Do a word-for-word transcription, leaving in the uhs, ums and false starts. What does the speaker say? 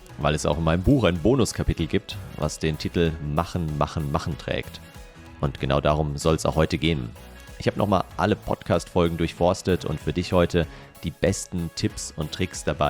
weil es auch in meinem Buch ein Bonuskapitel gibt, was den Titel Machen, Machen, Machen trägt. Und genau darum soll es auch heute gehen. Ich habe nochmal alle Podcast-Folgen durchforstet und für dich heute die besten Tipps und Tricks dabei,